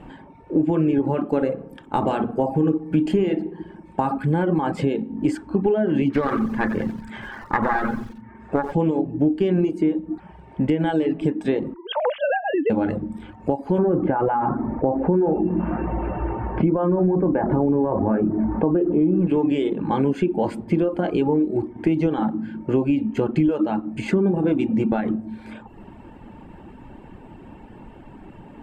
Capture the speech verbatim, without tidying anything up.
উপর নির্ভর করে। আবার কখনো পিঠের পাখনার মাঝে স্ক্যাপুলার রিজন থাকে, আবার কখনো বুকের নিচে ডেনালের ক্ষেত্রে হতে পারে। কখনো জ্বালা, কখনো চিবানোর মতো ব্যথা অনুভব হয়। তবে এই রোগে মানসিক অস্থিরতা এবং উত্তেজনা রোগীর জটিলতা ভীষণভাবে বৃদ্ধি পায়।